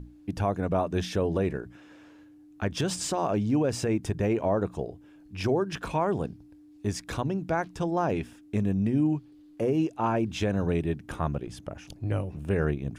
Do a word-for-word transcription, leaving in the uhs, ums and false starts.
Be talking about this show later. I just saw a U S A Today article. George Carlin is coming back to life in a new A I-generated comedy special. No. Very interesting.